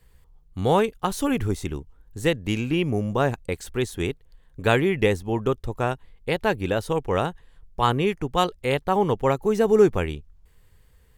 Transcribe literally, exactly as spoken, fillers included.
মই আচৰিত হৈছিলো যে দিল্লী-মুম্বাই এক্সপ্ৰেছৱে'ত গাড়ীৰ ডেশ্ববৰ্ডত থকা এটা গিলাচৰ পৰা পানীৰ টোপাল এটাও নপৰাকৈ যাবলৈ পাৰি।